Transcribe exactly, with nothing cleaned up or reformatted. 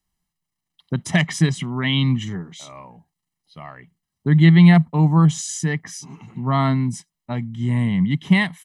The Texas Rangers. Oh, sorry. They're giving up over six runs a game. You can't